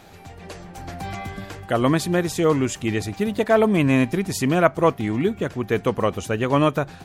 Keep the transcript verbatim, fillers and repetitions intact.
Καλό μεσημέρι σε όλους κυρίες και κύριοι και καλό μήνα. Είναι Τρίτη σήμερα, πρώτη Ιουλίου και ακούτε το πρώτο στα γεγονότα